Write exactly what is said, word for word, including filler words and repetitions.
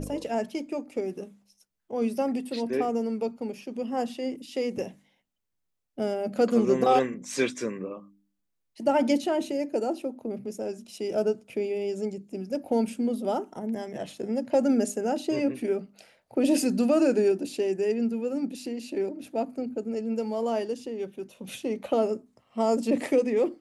Mesela hiç erkek yok köyde. O yüzden bütün o İşte tarlanın bakımı şu bu her şey şeyde e, kadındı. Daha kadınların sırtında. daha geçen şeye kadar çok komik. Mesela biz şey Arada köye yazın gittiğimizde komşumuz var. Annem yaşlarında. Kadın mesela Hı şey hı. yapıyor. Kocası duvar örüyordu şeyde. Evin duvarının bir şeyi şey olmuş. Baktım kadın elinde malayla şey yapıyor. Top şey kar, harca karıyor.